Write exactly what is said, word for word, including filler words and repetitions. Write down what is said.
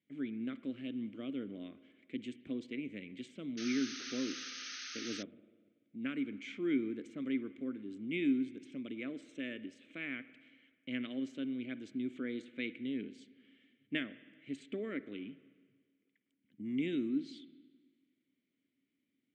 Every knucklehead and brother-in-law could just post anything, just some weird quote that was a, not even true, that somebody reported as news, that somebody else said is fact, and all of a sudden we have this new phrase, fake news. Now, historically, news